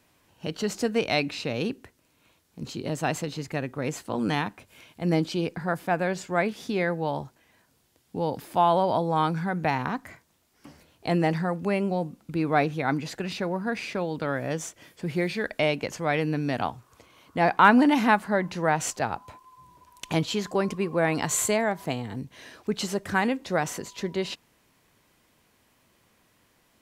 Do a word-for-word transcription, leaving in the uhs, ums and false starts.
hitches to the egg shape. And she, as I said, she's got a graceful neck. And then she, her feathers right here will, will follow along her back. And then her wing will be right here. I'm just going to show where her shoulder is. So here's your egg. It's right in the middle. Now, I'm going to have her dressed up. And she's going to be wearing a sarafan, which is a kind of dress that's traditional.